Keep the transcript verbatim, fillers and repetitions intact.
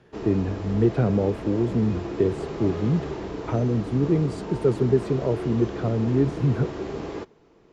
den Metamorphosen des Ovid. Pan und Syrinx ist das so ein bisschen auch wie mit Carl Nielsen